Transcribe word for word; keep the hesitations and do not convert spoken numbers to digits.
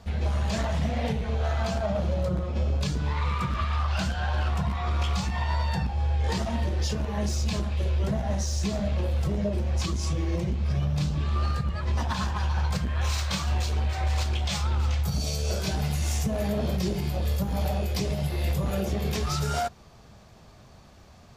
Try something less than a feeling to take like to say if I get poison.